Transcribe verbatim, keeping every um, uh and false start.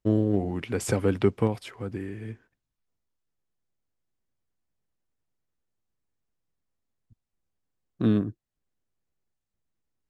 ou de la cervelle de porc, tu vois, des... Hmm.